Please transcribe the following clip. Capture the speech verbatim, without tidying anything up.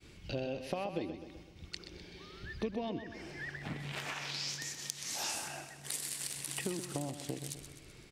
Uh, Farthing. Good one. Two, four, six.